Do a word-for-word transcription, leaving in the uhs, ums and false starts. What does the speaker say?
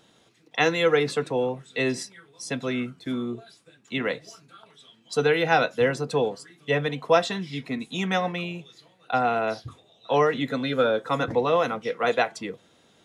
And the eraser tool is simply to erase. So there you have it. There's the tools. If you have any questions, you can email me uh, or you can leave a comment below and I'll get right back to you.